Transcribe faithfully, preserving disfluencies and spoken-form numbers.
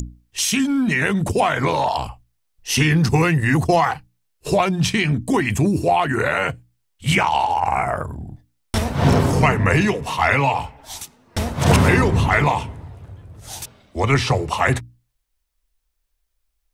新年快乐，新春愉快，欢庆贵族花园。呀儿，快没有牌了，我没有牌了，我的手牌。